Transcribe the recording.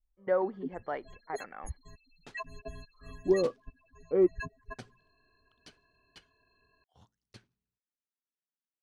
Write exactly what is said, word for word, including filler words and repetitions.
know he had, like, I don't know. Well, it...